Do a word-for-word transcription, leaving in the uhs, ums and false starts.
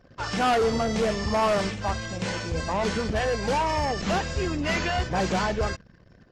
No, you must be a moron fucking idiot. I'm comparing more. Fuck you, nigga. My God, you